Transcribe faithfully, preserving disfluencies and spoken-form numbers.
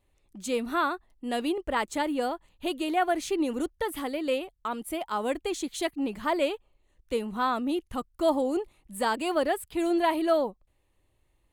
जेव्हा नवीन प्राचार्य हे गेल्या वर्षी निवृत्त झालेले आमचे आवडते शिक्षक निघाले तेव्हा आम्ही थक्क होऊन जागेवरच खिळून राहिलो.